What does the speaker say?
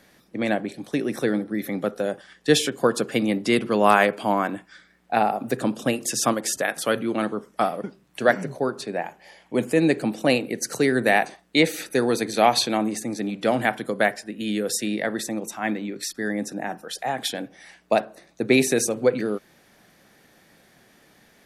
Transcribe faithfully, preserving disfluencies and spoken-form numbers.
it may not be completely clear in the briefing, but the district court's opinion did rely upon uh, the complaint to some extent. So I do want to uh, direct the court to that. Within the complaint, it's clear that if there was exhaustion on these things, and you don't have to go back to the E E O C every single time that you experience an adverse action, but the basis of what you're